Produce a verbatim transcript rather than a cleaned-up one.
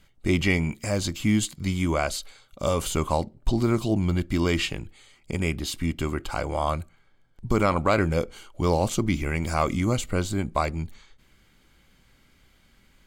Beijing has accused the U S of so-called political manipulation in a dispute over Taiwan. But on a brighter note, we'll also be hearing how U S President Biden